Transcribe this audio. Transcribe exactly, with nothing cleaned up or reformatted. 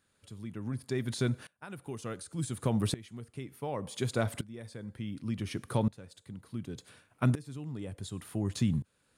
leader Ruth Davidson, and of course our exclusive conversation with Kate Forbes just after the S N P leadership contest concluded. And this is only episode fourteen.